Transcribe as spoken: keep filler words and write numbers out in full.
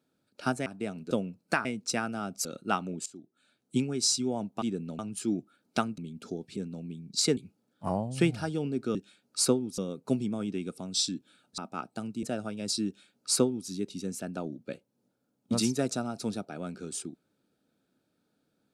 他在大量的种大加纳者辣木树，因为希望当地的农帮助当地民脱贫的农民现领。哦，所以他用那个收入的公平贸易的一个方式，把把当地在的话应该是收入直接提升三到五倍，已经在加纳种下百万棵树。